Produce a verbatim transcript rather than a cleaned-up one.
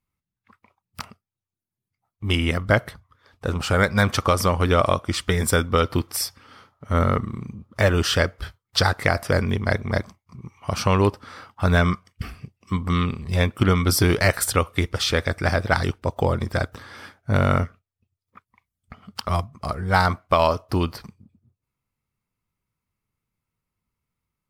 mélyebbek. Tehát most nem csak azon, hogy a, a kis pénzedből tudsz ö, erősebb csákját venni, meg, meg hasonlót, hanem m, ilyen különböző extra képességeket lehet rájuk pakolni. Tehát ö, a, a lámpa tud